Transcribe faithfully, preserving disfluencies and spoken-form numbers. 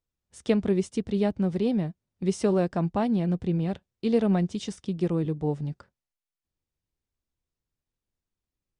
С кем провести приятно время, веселая компания, например, или романтический герой-любовник.